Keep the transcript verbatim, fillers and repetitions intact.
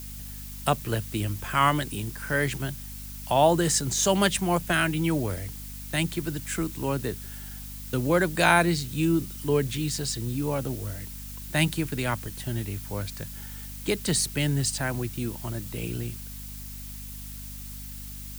uplift, the empowerment, the encouragement, all this and so much more found in your word. Thank you for the truth, Lord, that the word of God is you, Lord Jesus, and you are the word. Thank you for the opportunity for us to get to spend this time with you on a daily